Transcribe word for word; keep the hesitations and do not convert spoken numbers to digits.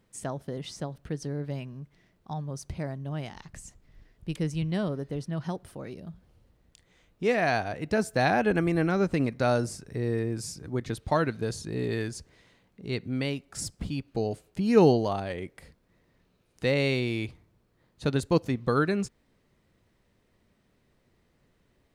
selfish, self-preserving, almost paranoiacs, because you know that there's no help for you. Yeah, it does that. And I mean, another thing it does is, which is part of this, is it makes people feel like they, so there's both the burdens